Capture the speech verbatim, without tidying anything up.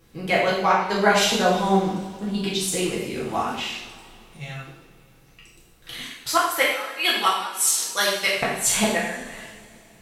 And get like watch the rush to go home when he could just stay with you and watch. Yeah. Plus they already lost like their best hitter.